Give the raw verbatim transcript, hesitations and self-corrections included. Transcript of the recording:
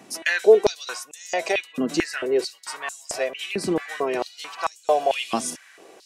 今回もですね、ケイコの小さなニュースの詰め合わせ、ミニニュースのコーナーをやっていきたいと思います。